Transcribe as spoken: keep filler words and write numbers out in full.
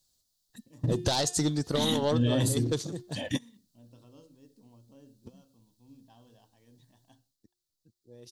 انت عايز تجيب لي تروما برضه انا ولا اسف. ايه؟ انت خلاص بقيت معترض بقى، فالمفروض متعود على الحاجات دي. ماشي.